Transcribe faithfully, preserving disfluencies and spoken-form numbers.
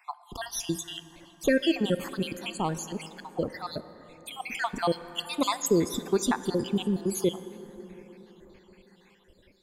时期，将列宁赴年采访行驶的火车，车上头一名男子试图抢救一名女子。